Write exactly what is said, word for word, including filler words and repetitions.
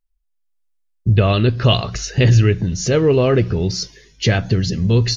Donna Cox has written several articles, chapters in books,